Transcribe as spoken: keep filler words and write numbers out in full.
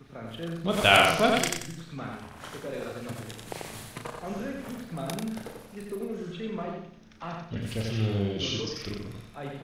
francese. Boa tarde. Glucksmann. Andrei Glucksmann este unul dintre cei mai activi.